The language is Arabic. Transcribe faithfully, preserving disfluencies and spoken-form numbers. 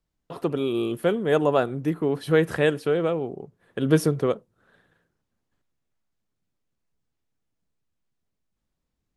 اخطب الفيلم، يلا بقى نديكوا شوية خيال شوية بقى، والبسوا انتوا بقى.